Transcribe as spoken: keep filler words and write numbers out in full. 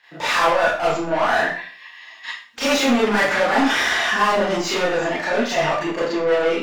Power of More. In case you're new to my program, I'm an intuitive inner coach. I help people do really